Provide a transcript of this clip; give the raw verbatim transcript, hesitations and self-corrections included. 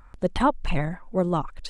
The top pair were locked.